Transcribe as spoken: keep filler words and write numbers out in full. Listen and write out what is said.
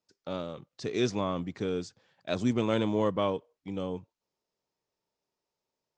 um, to Islam, because as we've been learning more about, you know,